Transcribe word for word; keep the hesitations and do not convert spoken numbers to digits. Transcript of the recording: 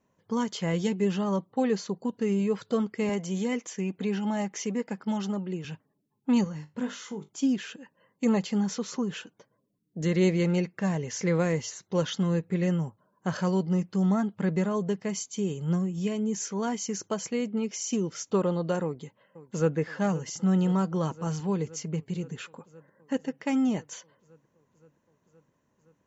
Плача, я бежала по лесу, кутая ее в тонкое одеяльце и прижимая к себе как можно ближе. «Милая, прошу, тише, иначе нас услышат». Деревья мелькали, сливаясь в сплошную пелену, а холодный туман пробирал до костей, но я неслась из последних сил в сторону дороги. Задыхалась, но не могла позволить себе передышку. Это конец.